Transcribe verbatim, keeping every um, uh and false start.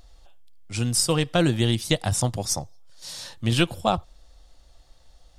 Je ne saurais pas le vérifier à cent pour cent. Mais je crois